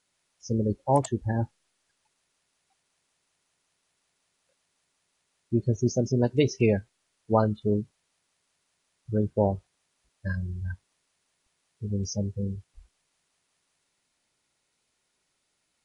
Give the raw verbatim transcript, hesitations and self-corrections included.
Simulate all true path. You can see something like this here. One, two, three, four, and even something